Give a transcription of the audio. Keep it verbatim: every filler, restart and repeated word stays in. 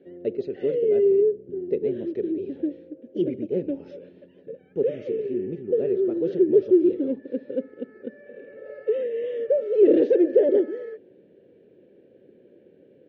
Hay que ser fuerte, madre. Tenemos que vivir. Y viviremos. Podemos elegir mil lugares bajo ese hermoso cielo. Cierra esa ventana.